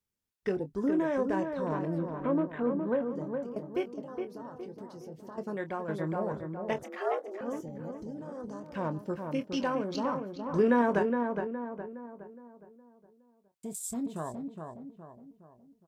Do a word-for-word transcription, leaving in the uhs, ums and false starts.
Go to Blue Nile dot com and use promo code LISTEN to get fifty dollars off your purchase of five hundred dollars or more. That's code LISTEN at Blue Nile dot com for fifty dollars off. Blue Nile dot com. Essential.